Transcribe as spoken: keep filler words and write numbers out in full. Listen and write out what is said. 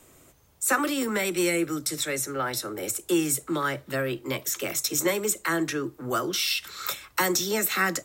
Somebody who may be able to throw some light on this is my very next guest. His name is Andrew Welsh, and he has had